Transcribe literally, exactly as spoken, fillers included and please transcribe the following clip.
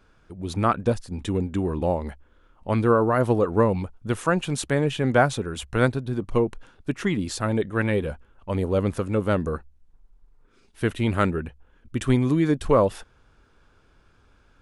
It was not destined to endure long. On their arrival at Rome, the French and Spanish ambassadors presented to the Pope the treaty signed at Granada on the eleventh of November, fifteen hundred, between Louis the Twelfth